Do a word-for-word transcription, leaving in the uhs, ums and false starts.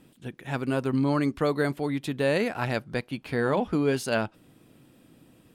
to have another morning program for you today. I have Becky Carroll, who is a